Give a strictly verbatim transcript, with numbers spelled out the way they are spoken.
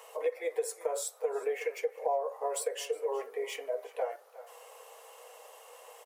publicly discuss the relationship or her sexual orientation at the time.